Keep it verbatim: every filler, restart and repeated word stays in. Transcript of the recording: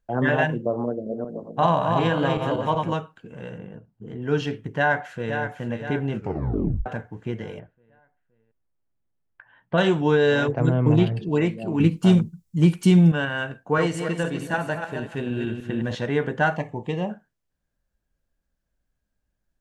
اهم حاجه في فعلا. البرمجه يعني. اه هي اللي هتظبط لك آه، اللوجيك بتاعك في في انك تبني البرمجة بتاعتك وكده يعني. طيب و... اه و- تمام وليك ماشي وليك يعني. وليك تيم ليك تيم آه، كويس كده بيساعدك في ال- في ال- في المشاريع بتاعتك وكده.